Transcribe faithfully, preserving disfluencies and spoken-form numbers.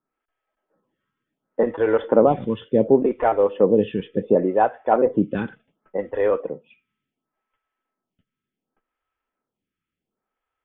Entre los trabajos que ha publicado sobre su especialidad cabe citar, entre otros.